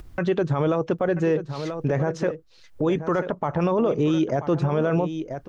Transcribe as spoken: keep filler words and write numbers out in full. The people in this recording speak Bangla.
যেটা ঝামেলা হতে পারে যে দেখা যাচ্ছে ওই প্রোডাক্টটা পাঠানো হলো, এই এত ঝামেলার মধ্যে এত